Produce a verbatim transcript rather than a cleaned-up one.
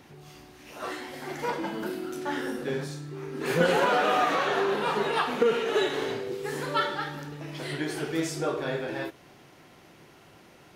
Des. She produced the best milk I ever had.